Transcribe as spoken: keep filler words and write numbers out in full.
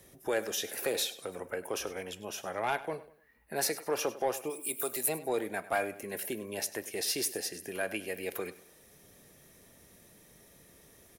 που έδωσε χθες ο Ευρωπαϊκός Οργανισμός Φαρμάκων, ένας εκπρόσωπός του είπε ότι δεν μπορεί να πάρει την ευθύνη μιας τέτοιας σύστασης, δηλαδή για διαφορετική